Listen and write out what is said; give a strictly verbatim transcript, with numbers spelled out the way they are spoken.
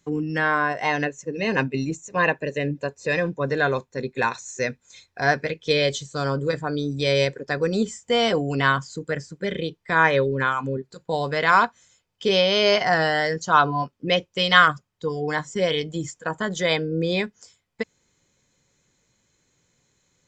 una, è una, secondo me è una bellissima rappresentazione un po' della lotta di classe, eh, perché ci sono due famiglie protagoniste, una super super ricca e una molto povera, che eh, diciamo mette in atto una serie di stratagemmi